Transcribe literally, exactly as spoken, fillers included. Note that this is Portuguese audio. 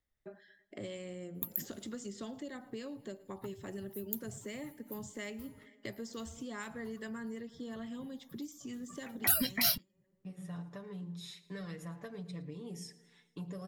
É, só- tipo assim, só um terapeuta com a per- fazendo a pergunta certa consegue que a pessoa se abra ali da maneira que ela realmente precisa se abrir, né? Exatamente. Não, exatamente, é bem isso. Então,